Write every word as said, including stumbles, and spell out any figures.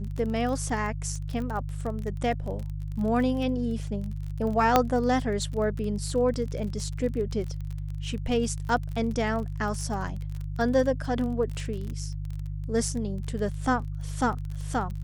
the mail sacks came up from the depot morning and evening, and while the letters were being sorted and distributed, she paced up and down outside, under the cottonwood trees, listening to the thump, thump, thump